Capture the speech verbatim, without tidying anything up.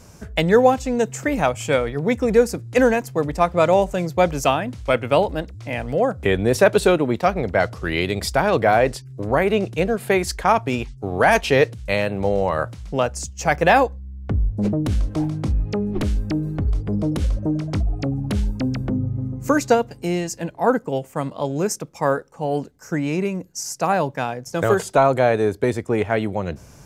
And you're watching The Treehouse Show, your weekly dose of internets where we talk about all things web design, web development, and more. In this episode, we'll be talking about creating style guides, writing interface copy, Ratchet, and more. Let's check it out. First up is an article from Alistapart called Creating Style Guides. Now, now first, style guide is basically how you want to